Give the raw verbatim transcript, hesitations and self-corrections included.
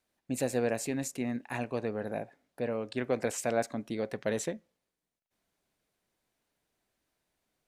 Mis aseveraciones tienen algo de verdad, pero quiero contrastarlas contigo, ¿te parece?